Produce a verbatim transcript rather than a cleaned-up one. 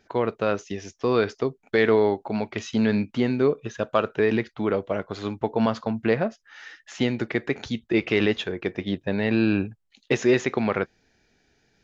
cortas y haces todo esto, pero como que si no entiendo esa parte de lectura o para cosas un poco más complejas, siento que te quite, que el hecho de que te quiten el, ese, ese como reto